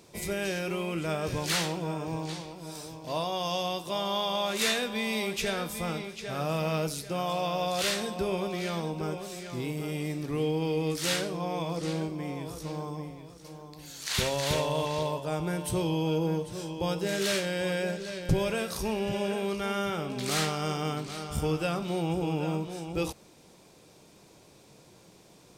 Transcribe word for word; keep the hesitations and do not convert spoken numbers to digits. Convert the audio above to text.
فرو لبها آقای بی کفن از دار دنیا من این روزه ها رو میخوام. با غم تو با دل پر خونم من خودمو به